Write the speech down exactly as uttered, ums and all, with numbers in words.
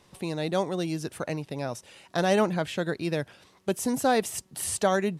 and I don't really use it for anything else. And I don't have sugar either. But since I've started